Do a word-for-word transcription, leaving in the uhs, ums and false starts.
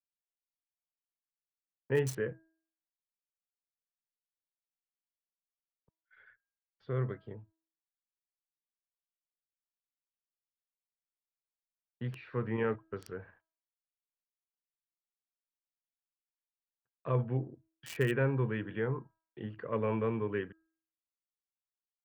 Neyse. Sor bakayım. İlk FIFA Dünya Kupası. Abi bu şeyden dolayı biliyorum. İlk alandan dolayı biliyorum.